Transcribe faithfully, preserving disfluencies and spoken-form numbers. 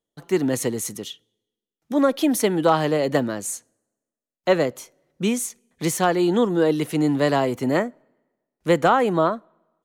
takdir meselesidir. Buna kimse müdahale edemez. Evet, biz Risale-i Nur müellifinin velayetine ve daima